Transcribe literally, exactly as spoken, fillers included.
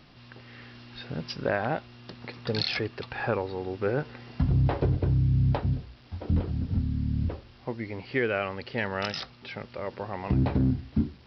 So that's that. I can demonstrate the pedals a little bit. Hope you can hear that on the camera. I turn up the upper harmonic.